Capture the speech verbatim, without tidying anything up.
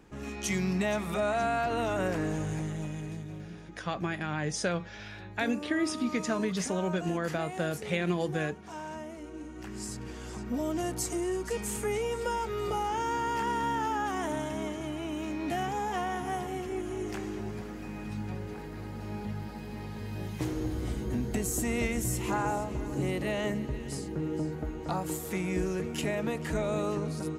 You never learn. Caught my eye. So I'm curious if you could tell me just a little bit more about the panel that one or two could free my mind. I... And this is how it ends. I feel the chemicals